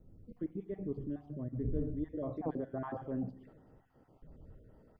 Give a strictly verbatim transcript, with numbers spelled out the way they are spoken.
quickly get Krishna's point because we are talking about the last ones.